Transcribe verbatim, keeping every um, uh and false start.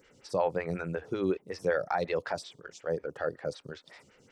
solving, and then the who is their ideal customers, right? Their target customers.